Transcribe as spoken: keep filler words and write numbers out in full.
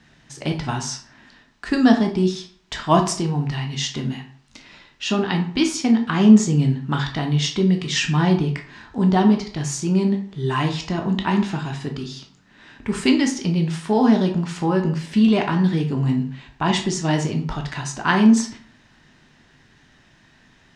etwas. Kümmere dich trotzdem um deine Stimme. Schon ein bisschen Einsingen macht deine Stimme geschmeidig und damit das Singen leichter und einfacher für dich. Du findest in den vorherigen Folgen viele Anregungen, beispielsweise in Podcast eins,